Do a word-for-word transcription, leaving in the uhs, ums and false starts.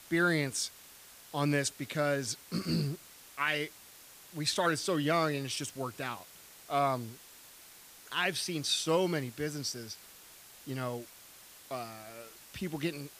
experience on this because I we started so young and it's just worked out. Um, I've seen so many businesses, you know, uh, people getting